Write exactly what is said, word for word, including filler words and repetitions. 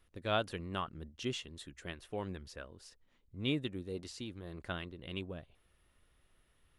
The gods are not magicians who transform themselves, neither do they deceive mankind in any way.